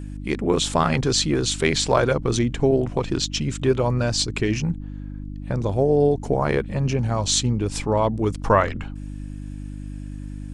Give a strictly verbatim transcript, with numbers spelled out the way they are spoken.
It was fine to see his face light up as he told what his chief did on this occasion, and the whole quiet engine house seemed to throb with pride.